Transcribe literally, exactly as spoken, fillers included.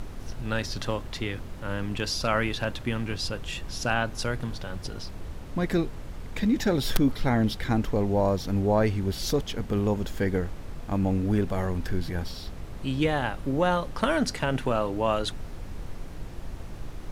It's nice to talk to you. I'm just sorry it had to be under such sad circumstances. Michael, can you tell us who Clarence Cantwell was and why he was such a beloved figure among wheelbarrow enthusiasts? Yeah, well, Clarence Cantwell was